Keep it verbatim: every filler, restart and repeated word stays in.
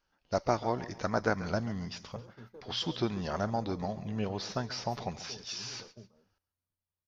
La parole est à Madame la ministre, pour soutenir l'amendement numéro cinq cent trente-six.